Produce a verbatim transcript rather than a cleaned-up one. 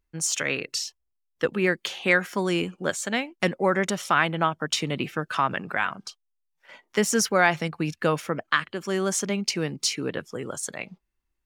demonstrate that we are carefully listening in order to find an opportunity for common ground. This is where I think we go from actively listening to intuitively listening.